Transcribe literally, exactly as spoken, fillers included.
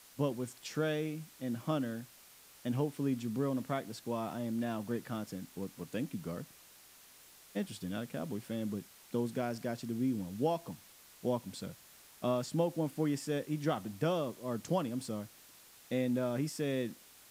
But with Trey and Hunter and hopefully Jabril in the practice squad, I am now great content. Well, well thank you, Garth. Interesting. Not a Cowboy fan, but those guys got you to be one. Welcome. Welcome, sir. Uh, Smoke one for you said he dropped a dub, or twenty, I'm sorry. And uh, he said,